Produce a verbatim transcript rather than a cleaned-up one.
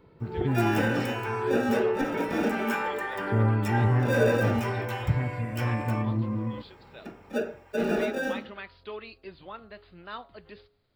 Micromax story is one that's now a dis